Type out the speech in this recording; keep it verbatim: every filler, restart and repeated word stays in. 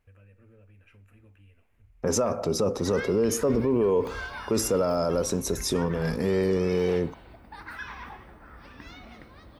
Ne vale proprio la pena, c'è un frigo pieno. Esatto, esatto, esatto. Ed è stato proprio questa la, la sensazione. E